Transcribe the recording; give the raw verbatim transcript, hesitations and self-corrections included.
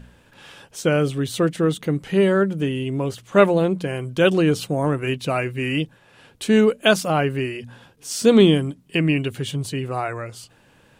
says researchers compared the most prevalent and deadliest form of H I V to S I V, simian immune deficiency virus.